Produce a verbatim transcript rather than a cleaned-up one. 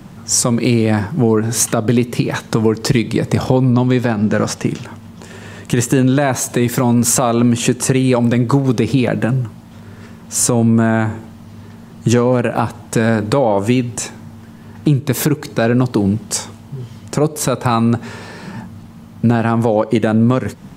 som är vår stabilitet och vår trygghet. Det är honom vi vänder oss till. Kristin läste ifrån psalm tjugotre om den gode herden som gör att David inte fruktar något ont. Trots att han, när han var i den mörka